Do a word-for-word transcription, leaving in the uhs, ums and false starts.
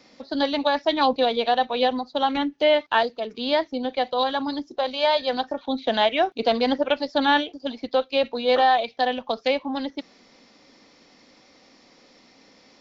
de lengua de señas, que va a llegar a apoyar no solamente a alcaldías, sino que a toda la municipalidad y a nuestros funcionarios. Y también ese profesional solicitó que pudiera estar en los consejos municipales